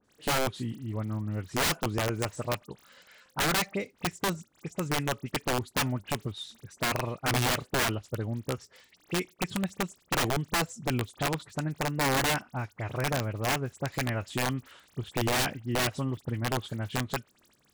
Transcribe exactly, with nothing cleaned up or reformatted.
y, y bueno, universidad, pues ya desde hace rato. Ahora, ¿qué, qué, estás, ¿qué estás viendo a ti que te gusta mucho pues estar abierto a las preguntas? ¿Qué, qué son estas preguntas de los chavos que están entrando ahora a carrera, verdad? De esta generación, pues que ya, ya son los primeros, generación Z,